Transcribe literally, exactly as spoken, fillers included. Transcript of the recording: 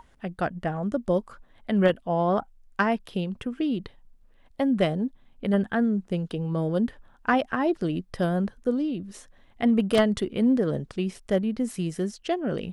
I got down the book and read all I came to read. And then, in an unthinking moment, I idly turned the leaves and began to indolently study diseases generally.